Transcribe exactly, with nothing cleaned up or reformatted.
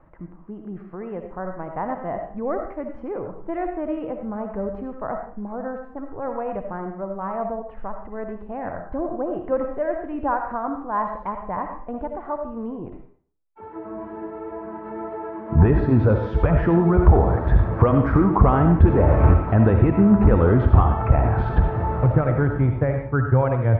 completely free as part of my benefits, yours could too. Sittercity is my go-to for a smarter, simpler way to find reliable, trustworthy care. Don't wait. Go to sittercity.com slash XX and get the help you need. This is a special report from True Crime Today and the Hidden Killers podcast. Well, Johnny Gursky, thanks for joining us.